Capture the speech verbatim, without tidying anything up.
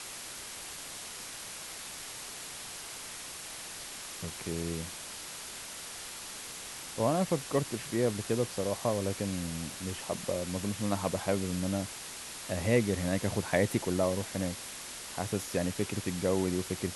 اوكي. هو انا فكرتش فيها قبل كده بصراحة، ولكن مش حابة، ما اظنش ان انا حابة حابب ان انا اهاجر هناك اخد حياتي كلها واروح هناك. حاسس يعني فكرة الجو دي وفكرة